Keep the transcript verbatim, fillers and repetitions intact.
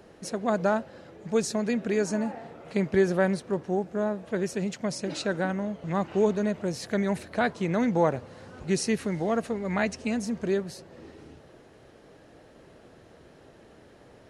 Isso é aguardar a posição da empresa, né? Que a empresa vai nos propor para ver se a gente consegue chegar num, num acordo, né? Para esse caminhão ficar aqui, não ir embora. Porque se for embora, foi mais de quinhentos empregos.